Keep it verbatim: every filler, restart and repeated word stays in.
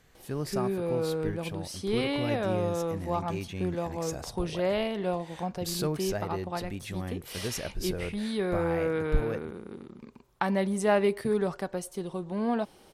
que euh, leur dossier, euh, voir un petit peu leur projet, leur rentabilité par rapport à l'activité, et puis euh, analyser avec eux leur capacité de rebond, leur